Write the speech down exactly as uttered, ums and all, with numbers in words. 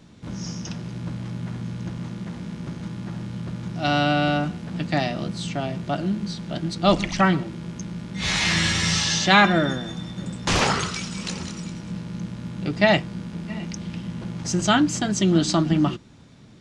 Uh, okay, let's try buttons, buttons. Oh, triangle. Shatter. Okay. Okay. Since I'm sensing there's something behind